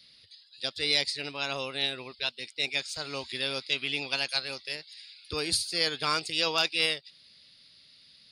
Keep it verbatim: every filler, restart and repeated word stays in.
जब से ये एक्सीडेंट वगैरह हो रहे हैं रोड पे, आप देखते हैं कि अक्सर लोग गिरे हुए होते हैं, व्हीलिंग वगैरह कर रहे होते हैं। तो इससे रुझान से ये हुआ कि